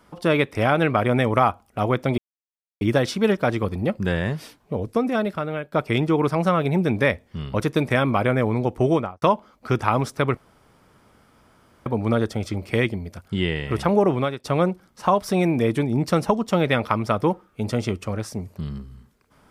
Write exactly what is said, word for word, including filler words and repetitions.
사업자에게 대안을 마련해 오라라고 했던 게 이달 십일일까지거든요. 네. 어떤 대안이 가능할까 개인적으로 상상하긴 힘든데 음. 어쨌든 대안 마련해 오는 거 보고 나서 그 다음 스텝을 문화재청이 지금 계획입니다. 예. 그리고 참고로 문화재청은 사업 승인 내준 인천 서구청에 대한 감사도 인천시에 요청을 했습니다. 음.